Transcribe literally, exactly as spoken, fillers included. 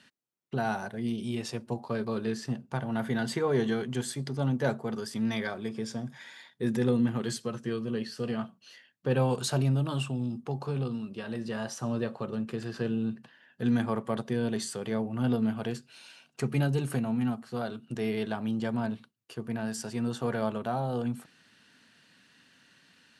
Claro, y, y ese poco de goles eh, para una final, sí, obvio, yo, yo estoy totalmente de acuerdo, es innegable que ese es de los mejores partidos de la historia. Pero saliéndonos un poco de los mundiales, ya estamos de acuerdo en que ese es el, el mejor partido de la historia, uno de los mejores. ¿Qué opinas del fenómeno actual de Lamine Yamal? ¿Qué opinas? ¿Está siendo sobrevalorado?